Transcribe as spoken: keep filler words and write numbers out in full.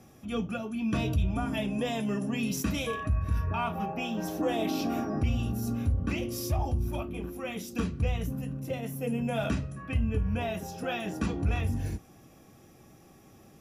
Yo, Glowy making my memories stick off of these fresh beats. Bitch, so fucking fresh, the best to test, ending up in the mess, stress, but blessed.